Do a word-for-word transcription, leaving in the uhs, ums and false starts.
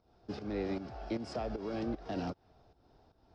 Intimidating inside the ring and out.